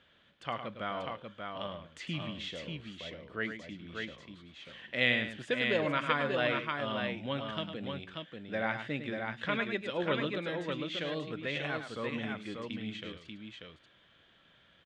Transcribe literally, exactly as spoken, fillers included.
talk about talk about um, T V um, shows, T V like shows, great like T V great shows. T V shows. And specifically, and I want to highlight, highlight um, one company, one company that I think that I kind of gets overlooked on their T V shows, but they have so many good T V shows.